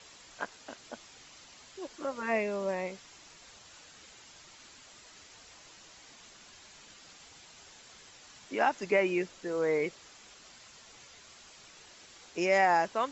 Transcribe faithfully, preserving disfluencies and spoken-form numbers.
Bye bye, bye bye. You have to get used to it. Yeah, some